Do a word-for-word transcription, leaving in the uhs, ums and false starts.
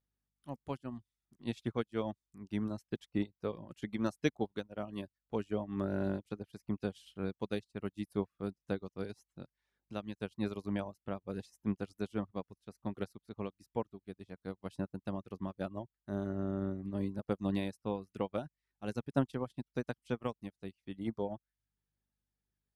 O poziom, jeśli chodzi o gimnastyczki, to czy gimnastyków generalnie, poziom przede wszystkim też podejście rodziców do tego to jest dla mnie też niezrozumiała sprawa. Ja się z tym też zderzyłem chyba podczas Kongresu Psychologii Sportu kiedyś, jak właśnie na ten temat rozmawiano. No i na pewno nie jest to zdrowe, ale zapytam Cię właśnie tutaj tak przewrotnie w tej chwili, bo